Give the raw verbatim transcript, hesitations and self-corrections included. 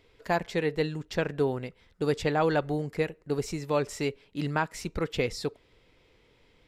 carcere del Lucciardone, dove c'è l'aula bunker dove si svolse il maxi processo.